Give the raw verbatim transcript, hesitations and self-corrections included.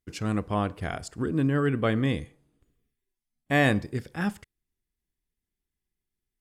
the China Podcast, written and narrated by me. And if after